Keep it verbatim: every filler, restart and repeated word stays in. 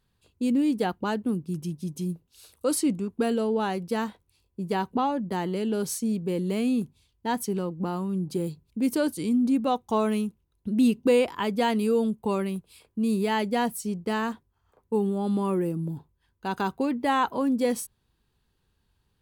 Inú Ìjàpá dùn gidigidi, ó sì dúpẹ́ lọ́wọ́ ajá. Ìjàpá ọ̀dàlẹ̀ lọ sí ibẹ̀ lẹ́yìn láti lọ gba oúnjẹ. Ibi tó ti ń díbọ́n kọrin bíi pé ajá ni ó ń kọrin ni ìyá ajá ti dá ohùn ọmọ rẹ̀ mọ̀. Kàkà kó dá oúnjẹ